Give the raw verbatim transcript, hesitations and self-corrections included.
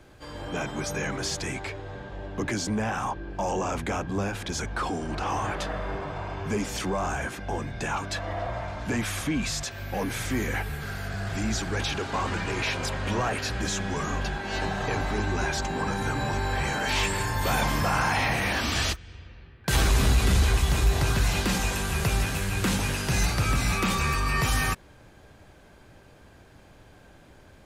That was their mistake. Because now, all I've got left is a cold heart. They thrive on doubt. They feast on fear. These wretched abominations blight this world, and every last one of them will perish by my hand.